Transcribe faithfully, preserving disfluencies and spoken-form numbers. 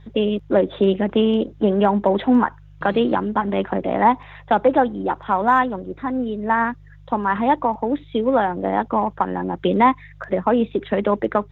啲類似嗰啲營養補充物嗰啲飲品俾佢哋咧，就比較易入口啦，容易吞咽啦，同埋喺一個好少量嘅一個份量入邊咧，佢哋可以攝取到比較